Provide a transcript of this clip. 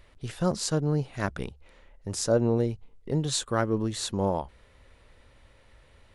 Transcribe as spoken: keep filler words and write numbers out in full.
He felt suddenly happy and suddenly indescribably small.